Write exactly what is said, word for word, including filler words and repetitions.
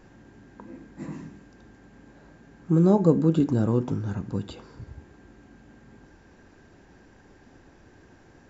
много будет народу на работе